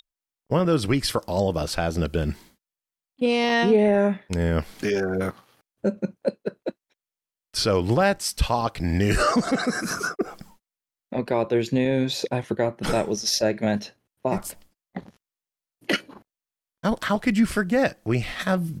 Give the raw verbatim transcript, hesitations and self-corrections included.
One of those weeks for all of us, hasn't it been? Yeah. Yeah. Yeah. Yeah. So let's talk news. Oh God, there's news. I forgot that that was a segment. Fuck. How how could you forget? We have